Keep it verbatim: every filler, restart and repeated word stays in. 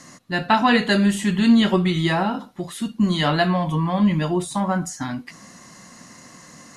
La parole est à Monsieur Denys Robiliard, pour soutenir l'amendement numéro cent vingt-cinq.